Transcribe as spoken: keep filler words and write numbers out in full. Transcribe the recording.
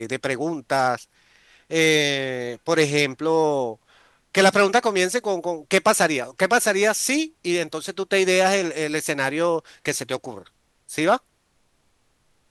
de preguntas. Eh, por ejemplo, que la pregunta comience con, con ¿qué pasaría? ¿Qué pasaría si? Y entonces tú te ideas el, el escenario que se te ocurre. ¿Sí va?